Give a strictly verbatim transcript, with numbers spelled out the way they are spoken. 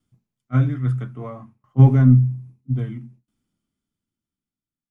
Ali rescató a Hogan del